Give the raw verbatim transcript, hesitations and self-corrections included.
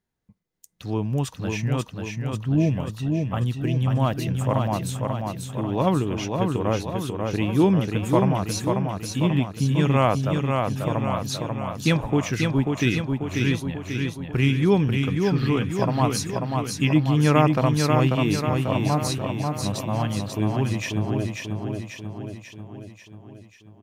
твой мозг твой начнет, мозг, начнет думать, думать, а не принимать информацию. информацию. Ты улавливаешь эту разницу? Приемник информации или генератор информации. Кем хочешь Кем быть хочешь ты быть в жизни? жизни. Приемником чужой информации или генератором своей информации на основании твоего личного личного личного личного